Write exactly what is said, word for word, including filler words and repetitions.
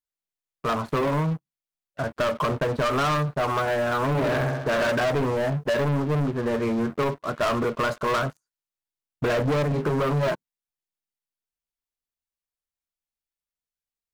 langsung atau konvensional sama yang ya secara daring ya. Daring mungkin bisa dari YouTube atau ambil kelas-kelas belajar gitu Bang ya.